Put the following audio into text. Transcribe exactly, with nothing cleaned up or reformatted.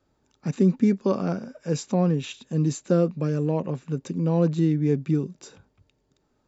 I think people are astonished and disturbed by a lot of the technology we have built